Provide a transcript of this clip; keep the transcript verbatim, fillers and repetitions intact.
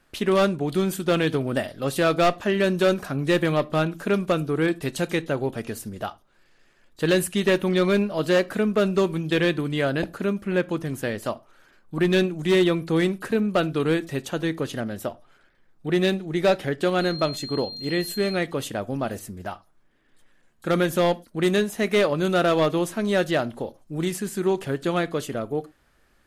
필요한 모든 수단을 동원해 러시아가 팔 년 전 강제 병합한 크림반도를 되찾겠다고 밝혔습니다. 젤렌스키 대통령은 어제 크림반도 문제를 논의하는 크림플랫포 행사에서 우리는 우리의 영토인 크림반도를 되찾을 것이라면서 우리는 우리가 결정하는 방식으로 이를 수행할 것이라고 말했습니다. 그러면서 우리는 세계 어느 나라와도 상의하지 않고 우리 스스로 결정할 것이라고